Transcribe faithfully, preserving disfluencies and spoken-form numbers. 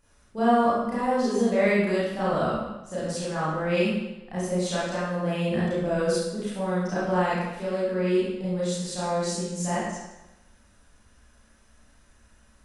Well, Giles is a very good fellow, said Mister Melbury, as they struck down the lane under boughs which formed a black filigree in which the stars seemed set.